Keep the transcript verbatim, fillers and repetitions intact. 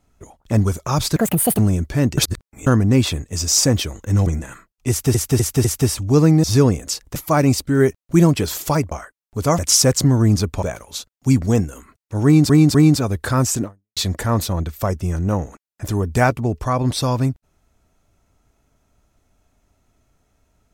And with obstacles consistently impending, determination is essential in owning them. It's this, this, this, this willingness, resilience, the fighting spirit. We don't just fight hard. With our that sets Marines apart battles, we win them. Marines, Marines, Marines are the constant our nation counts on to fight the unknown. And through adaptable problem solving,